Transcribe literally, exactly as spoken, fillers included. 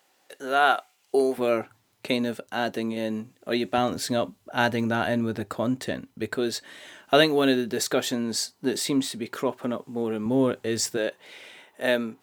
that over kind of adding in, are you balancing up adding that in with the content? Because I think one of the discussions that seems to be cropping up more and more is that um,